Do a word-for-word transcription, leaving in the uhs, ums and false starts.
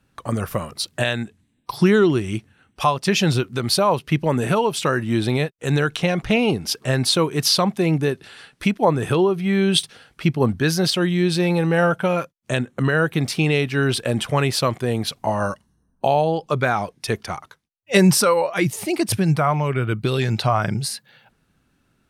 on their phones. And clearly, politicians themselves, people on the Hill have started using it in their campaigns. And so it's something that people on the Hill have used, people in business are using in America, and American teenagers and twenty-somethings are all about TikTok. And so I think it's been downloaded a billion times.